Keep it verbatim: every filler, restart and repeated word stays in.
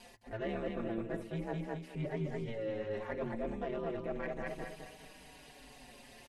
انا دايما كنا بنبات فيها في اي حاجه مهمه، يلا نتجمع كده.